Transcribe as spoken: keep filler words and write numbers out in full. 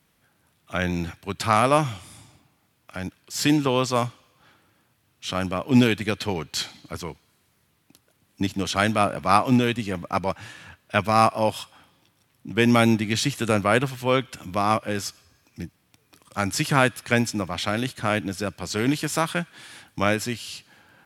Ein brutaler, ein sinnloser, scheinbar unnötiger Tod. Also nicht nur scheinbar, er war unnötig, aber er war auch, wenn man die Geschichte dann weiterverfolgt, war es mit an Sicherheit grenzender Wahrscheinlichkeit eine sehr persönliche Sache, weil sich